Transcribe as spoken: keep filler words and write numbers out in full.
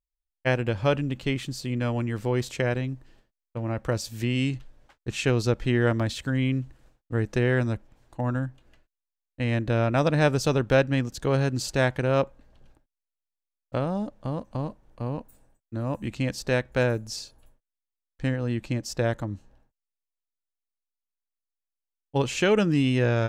Added a H U D indication so you know when you're voice chatting. So when I press V, it shows up here on my screen right there in the corner. And uh, now that I have this other bed made, let's go ahead and stack it up. Oh, oh, oh, oh. Nope, you can't stack beds. Apparently you can't stack them. Well, it showed in the uh,